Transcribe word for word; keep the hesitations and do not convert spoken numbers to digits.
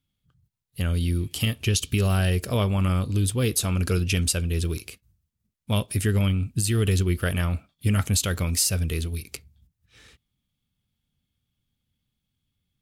You know, you can't just be like, oh, I want to lose weight, so I'm going to go to the gym seven days a week. Well, if you're going zero days a week right now, you're not going to start going seven days a week.